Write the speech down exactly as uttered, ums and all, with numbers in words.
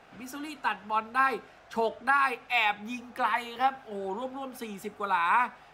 มิสซูรีตัดบอลได้ฉกได้แอบยิงไกลครับโอ้ร่วมๆสี่สิบกว่าหลา